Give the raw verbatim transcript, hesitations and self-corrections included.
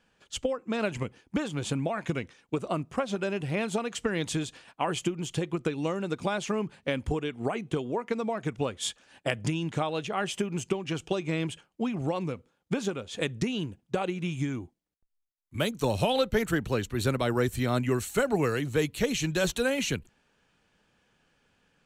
Sport management, business, and marketing. With unprecedented hands-on experiences, our students take what they learn in the classroom and put it right to work in the marketplace. At Dean College, our students don't just play games, we run them. Visit us at dean dot e d u. Make the Hall at Patriot Place, presented by Raytheon, your February vacation destination.